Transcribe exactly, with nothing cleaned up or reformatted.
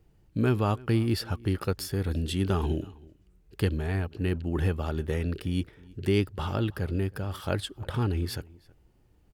میں واقعی اس حقیقت سے رنجیدہ ہوں کہ میں اپنے بوڑھے والدین کی دیکھ بھال کرنے کا خرچ اٹھا نہیں سکتا۔